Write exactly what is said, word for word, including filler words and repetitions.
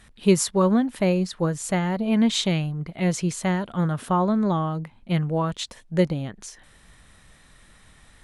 His swollen face was sad and ashamed as he sat on a fallen log and watched the dance.